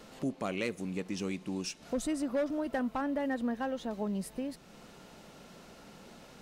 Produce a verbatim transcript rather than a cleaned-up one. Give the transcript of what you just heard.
που παλεύουν για τη ζωή τους. Ο σύζυγός μου ήταν πάντα ένας μεγάλος αγωνιστής.